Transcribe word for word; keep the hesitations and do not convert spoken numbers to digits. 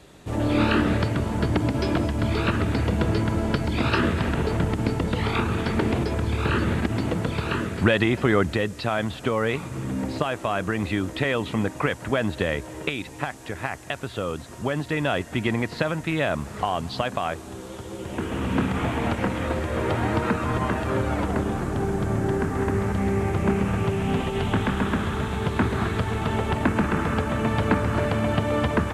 Ready for your dead time story? Sci-Fi brings you Tales from the Crypt Wednesday. Eight hack-to-hack episodes Wednesday night beginning at seven p m on Sci-Fi.